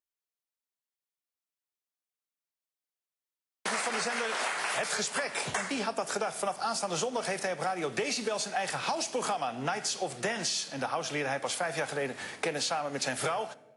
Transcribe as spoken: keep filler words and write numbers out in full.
Van de zender Het Gesprek. En wie had dat gedacht? Vanaf aanstaande zondag heeft hij op Radio Decibel zijn eigen houseprogramma, Nights of Dance. En de house leerde hij pas vijf jaar geleden kennen samen met zijn vrouw.